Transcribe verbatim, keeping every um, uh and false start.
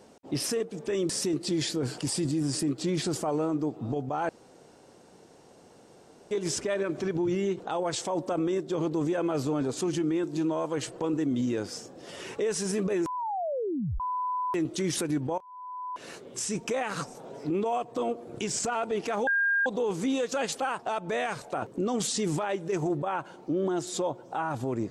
E sempre tem cientistas que se dizem cientistas falando bobagem. Eles querem atribuir ao asfaltamento de rodovia Amazônia, surgimento de novas pandemias. Esses imbecil cientistas de bola sequer notam e sabem que a rodovia já está aberta. Não se vai derrubar uma só árvore.